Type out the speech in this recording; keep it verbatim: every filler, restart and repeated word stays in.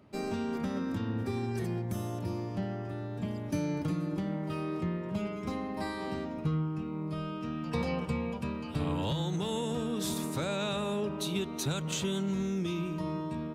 Touching me